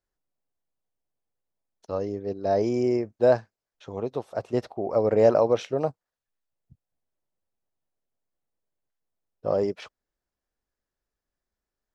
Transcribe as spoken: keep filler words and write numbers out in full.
طيب اللعيب ده شهرته في اتلتيكو او الريال او برشلونة؟ طيب